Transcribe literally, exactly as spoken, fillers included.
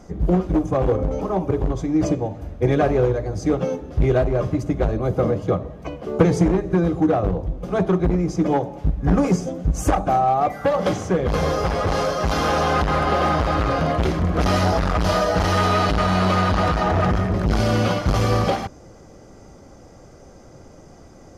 Un triunfador, un hombre conocidísimo en el área de la canción y el área artística de nuestra región. Presidente del jurado, nuestro queridísimo Luis Sata Ponce.